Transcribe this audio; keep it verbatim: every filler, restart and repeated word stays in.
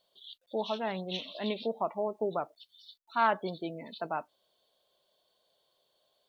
กูเข้าใจจริงๆอันนี้กูขอโทษกูแบบพลาดจริงๆอ่ะแต่แบบ